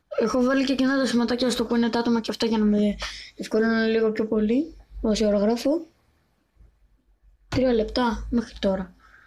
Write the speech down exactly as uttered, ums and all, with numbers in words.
Έχω βάλει και εκείνα τα σηματάκια στο που είναι τα άτομα και αυτά για να με ευκολύνουν λίγο πιο πολύ. Όση ώρα γράφω. Τρία λεπτά μέχρι τώρα.